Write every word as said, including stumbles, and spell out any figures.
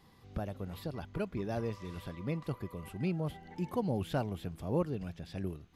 para conocer las propiedades de los alimentos que consumimos y cómo usarlos en favor de nuestra salud.